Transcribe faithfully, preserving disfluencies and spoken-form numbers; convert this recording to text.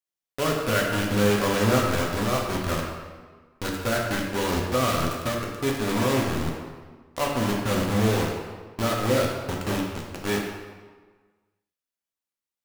Sports factories may or may not have monopoly power. As factories grow in size, competition among them often becomes more, not less, between divisions.